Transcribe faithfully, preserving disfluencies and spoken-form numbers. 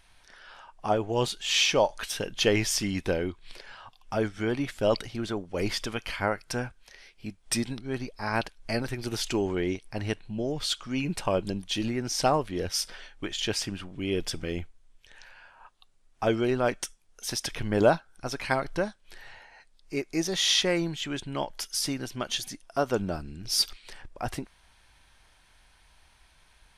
I was shocked at J C though. I really felt that he was a waste of a character. He didn't really add anything to the story, and he had more screen time than Gillian Salvius, which just seems weird to me. I really liked Sister Camilla as a character. It is a shame she was not seen as much as the other nuns, but I think